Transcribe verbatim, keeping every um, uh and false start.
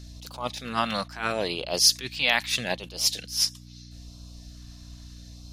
to quantum non-locality as spooky action at a distance.